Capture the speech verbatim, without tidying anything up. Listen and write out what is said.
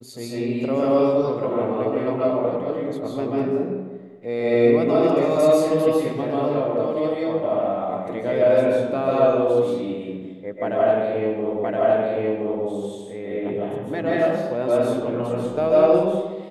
Conseguí trabajo de programador en un laboratorio usualmente. Eh, y bueno, estaba haciendo sistemas de laboratorio para entrega de resultados y eh, para que, para que los, eh, las enfermeras puedan saber los resultados